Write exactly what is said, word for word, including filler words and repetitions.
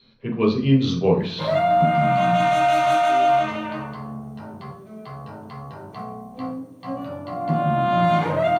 It was Eve's voice.